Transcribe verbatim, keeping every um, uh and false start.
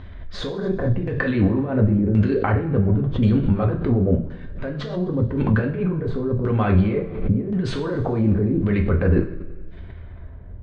சோழர் கட்டிடக்கலை உருவானதில் இருந்து அடைந்த முதிர்ச்சியும் மகத்துவமும் தஞ்சாவூர் மற்றும் கங்கை கொண்ட சோழபுரம் ஆகிய இரண்டு சோழர் கோயில்களில் வெளிப்பட்டது.